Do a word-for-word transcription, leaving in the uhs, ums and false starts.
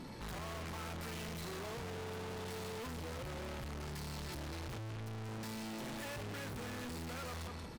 All my dreams are over. Everything fell apart.